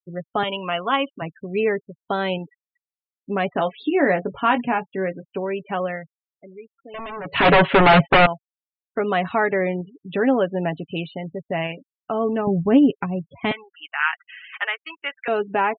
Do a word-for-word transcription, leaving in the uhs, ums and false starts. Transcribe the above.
refining my life, my career, to find myself here as a podcaster, as a storyteller, and reclaiming the title for myself from my hard-earned journalism education to say, oh no, wait, I can be that. And I think this goes back